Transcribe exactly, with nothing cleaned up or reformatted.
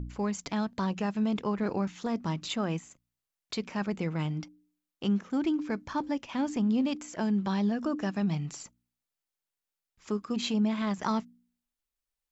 forced out by government order or fled by choice, to cover their rent, including for public housing units owned by local governments. Fukushima has offered